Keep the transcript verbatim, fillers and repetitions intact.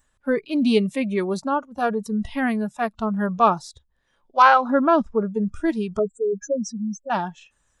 Her Indian figure was not without its impairing effect on her bust, while her mouth would have been pretty but for a trace of moustache.